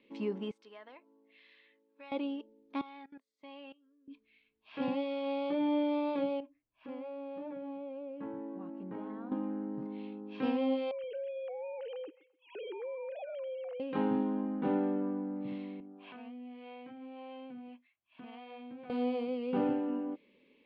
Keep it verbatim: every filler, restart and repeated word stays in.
a few of these together. Ready and sing. Hey, hey, walking down. Hey, hey, hey, hey.